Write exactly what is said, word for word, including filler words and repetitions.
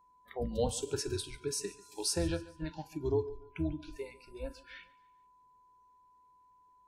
para um monstro do P C D Studio P C. Ou seja, ele configurou tudo que tem aqui dentro.